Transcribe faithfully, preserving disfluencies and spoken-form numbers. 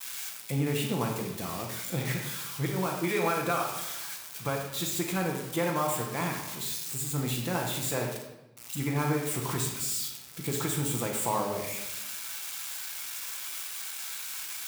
And you know, she didn't want to get a dog. we didn't want we didn't want a dog. But just to kind of get him off her back, this, this is something she does. She said, you can have it for Christmas. Because Christmas was like far away.